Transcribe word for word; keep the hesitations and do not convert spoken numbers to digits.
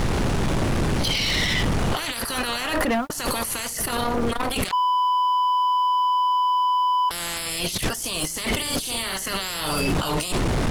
Olha, quando eu era criança, eu confesso que eu não ligava. Mas, tipo assim, sempre tinha, sei lá, alguém